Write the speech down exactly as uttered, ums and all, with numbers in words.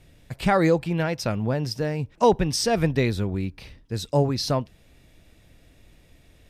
Karaoke nights on Wednesday. Open seven days a week. There's always something.